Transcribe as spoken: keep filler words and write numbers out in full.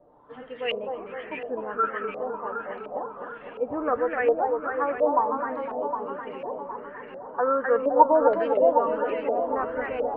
থাকিব এনেকৈ খুব ধুনীয়াকৈ কৰিব এইযোৰ ল'ব পাৰিব ভালকৈ লাইন আৰু যদি ভাবে ৰেডি হৈ যাওঁ বুলি